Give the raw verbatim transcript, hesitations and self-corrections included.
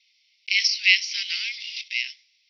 S O S Alarm A B.